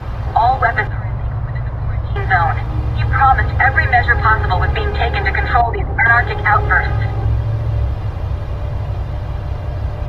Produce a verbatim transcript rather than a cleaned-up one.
All weapons are illegal within the quarantine zone. He promised every measure possible was being taken to control these anarchic outbursts.